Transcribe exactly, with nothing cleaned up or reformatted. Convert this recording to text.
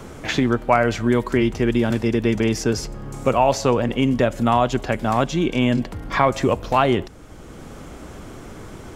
actually requires real creativity on a day-to-day basis, but also an in-depth knowledge of technology and how to apply it